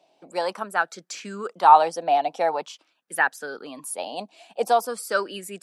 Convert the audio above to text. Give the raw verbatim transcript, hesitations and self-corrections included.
It really comes out to two dollars a manicure, which is absolutely insane. It's also so easy